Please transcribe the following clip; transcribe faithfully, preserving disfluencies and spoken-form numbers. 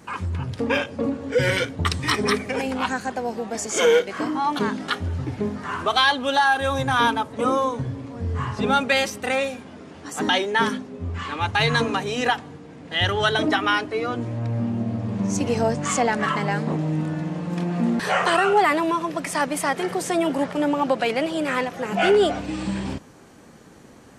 May nakakatawa ho ba sa sinabi ko? Oo nga. Baka albularyo yung hinahanap nyo. Si Ma'am Bestre. Patay na. Namatay ng mahirap. Pero walang diamante yun. Sige ho, salamat na lang. Parang wala nang makapagsabi sa atin kung saan yung grupo ng mga babae na hinahanap natin eh.